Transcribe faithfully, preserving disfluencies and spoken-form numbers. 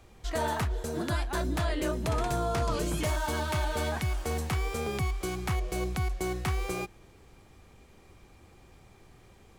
Мной одной любуйся.